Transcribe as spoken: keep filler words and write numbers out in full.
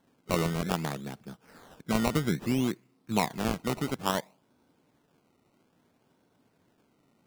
เราลองแนะนำ mind map นะน้องๆเป็นสิ่งที่เหมาะมากไม่ใช่เฉพาะ